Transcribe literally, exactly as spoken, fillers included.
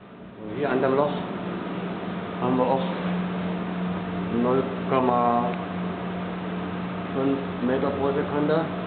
Hier an dem Loch haben wir auch null Komma fünf Meter pro Sekunde.